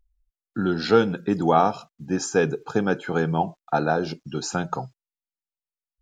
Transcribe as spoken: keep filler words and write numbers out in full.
Le jeune Édouard décède prématurément à l'âge de cinq ans.